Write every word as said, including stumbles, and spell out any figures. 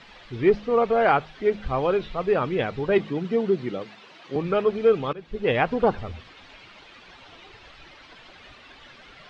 রেস্তোরাঁটায় আজকের খাবারের স্বাদে আমি এতটাই চমকে উঠেছিলাম, অন্যান্য দিনের মানের থেকে এতটা খারাপ।